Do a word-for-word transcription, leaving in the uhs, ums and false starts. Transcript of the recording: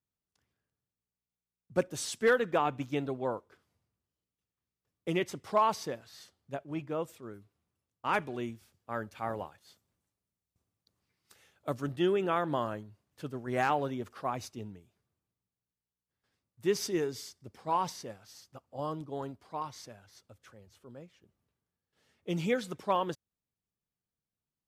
But the Spirit of God began to work. And it's a process that we go through, I believe, our entire lives, of renewing our mind to the reality of Christ in me. This is the process, the ongoing process of transformation. And here's the promise.